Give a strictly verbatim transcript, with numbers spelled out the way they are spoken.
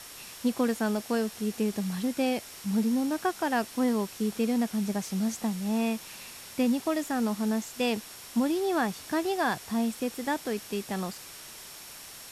ニコルさんの声を聞いていると、まるで森の中から声を聞いているような感じがしましたね。で、ニコルさんのお話で森には光が大切だと言っていたの、